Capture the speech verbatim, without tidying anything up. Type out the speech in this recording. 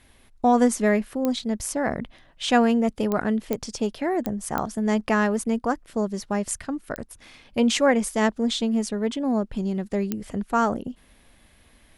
All this very foolish and absurd, showing that they were unfit to take care of themselves and that Guy was neglectful of his wife's comforts, in short, establishing his original opinion of their youth and folly.